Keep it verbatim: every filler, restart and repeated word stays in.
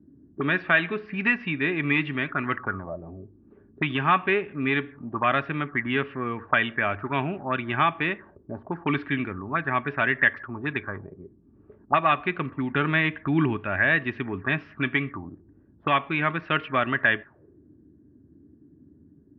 तो मैं इस फाइल को सीधे सीधे इमेज में कन्वर्ट करने वाला हूँ। तो यहाँ पे मेरे दोबारा से मैं पीडीएफ फाइल पे आ चुका हूँ और यहाँ पे मैं इसको फुल स्क्रीन कर लूँगा जहाँ पे सारे टेक्स्ट मुझे दिखाई देंगे। अब आपके कंप्यूटर में एक टूल होता है जिसे बोलते हैं स्निपिंग टूल। तो आपको यहाँ पे सर्च बार में टाइप